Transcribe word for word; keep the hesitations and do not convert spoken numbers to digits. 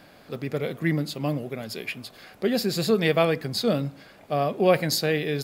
there'll be better agreements among organizations. But yes, it's certainly a valid concern. Uh, all I can say is